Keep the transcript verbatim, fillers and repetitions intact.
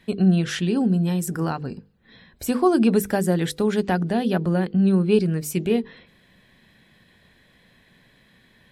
не шли у меня из головы. Психологи бы сказали, что уже тогда я была не уверена в себе